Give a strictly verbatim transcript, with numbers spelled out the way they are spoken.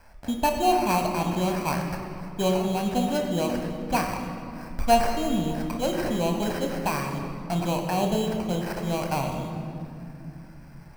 Keep up your head and your heart. Your hands and your heels together. Press your knees close to your horse's side and your elbows close to your own.